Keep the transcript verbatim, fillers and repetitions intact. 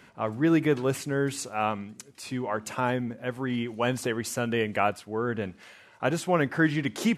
uh, really good listeners um, to our time every Wednesday, every Sunday in God's Word. And I just want to encourage you to keep